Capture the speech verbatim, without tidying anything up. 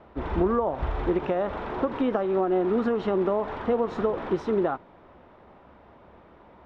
물로 이렇게 흡기다기관의 누설 시험도 해볼 수도 있습니다.